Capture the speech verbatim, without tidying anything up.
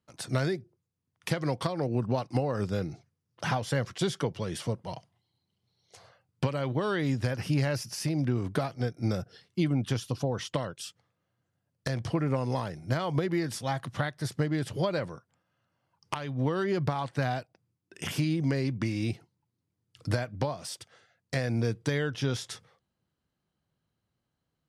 And I think Kevin O'Connell would want more than how San Francisco plays football. But I worry that he hasn't seemed to have gotten it in the, even just the four starts and put it online. Now, maybe it's lack of practice. Maybe it's whatever. I worry about that. He may be that bust and that they're just